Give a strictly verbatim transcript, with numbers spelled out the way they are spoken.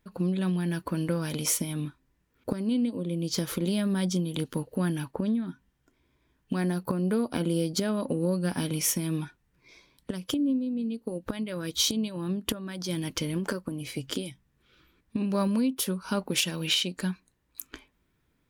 kumla mwana-kondoo alisema, "Kwa nini ulinichafulia maji nilipokuwa na kunywa?" Mwana-kondoo aliyejawa uoga alisema, "Lakini mimi niko upande wa chini wa mto, maji yanateremka kunifikia." Mbwa mwitu hakushawishika.